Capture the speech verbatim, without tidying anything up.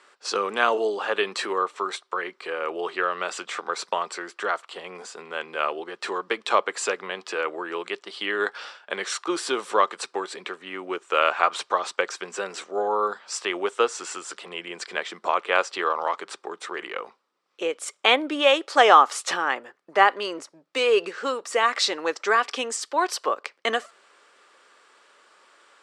So now we'll head into our first break. Uh, we'll hear a message from our sponsors, DraftKings, and then uh, we'll get to our big topic segment uh, where you'll get to hear an exclusive Rocket Sports interview with uh, Habs prospects Vinzenz Rohrer. Stay with us. This is the Canadiens Connection podcast here on Rocket Sports Radio. It's N B A playoffs time. That means big hoops action with DraftKings Sportsbook, an